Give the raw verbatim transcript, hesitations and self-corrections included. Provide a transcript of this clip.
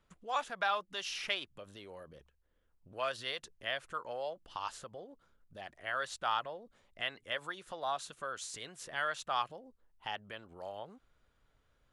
What about the shape of the orbit? Was it, after all, possible that Aristotle and every philosopher since Aristotle had been wrong?